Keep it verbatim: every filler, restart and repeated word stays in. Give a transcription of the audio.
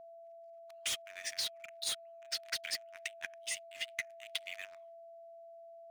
Su predecesor, su nombre es una expresión latina y significa equilibrado.